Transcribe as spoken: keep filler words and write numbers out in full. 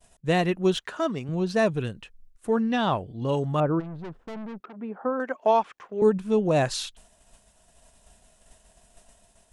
That it was coming was evident, for now low mutterings of thunder could be heard off toward the west.